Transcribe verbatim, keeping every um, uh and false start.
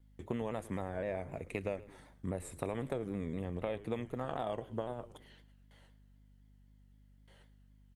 يكون ونس معايا كده. بس طالما انت يعني رأيك كده، ممكن اروح بقى.